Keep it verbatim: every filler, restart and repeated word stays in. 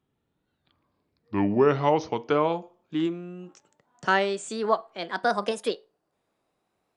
The Warehouse Hotel, Lim Tai See Walk, and Upper Hokkien Street.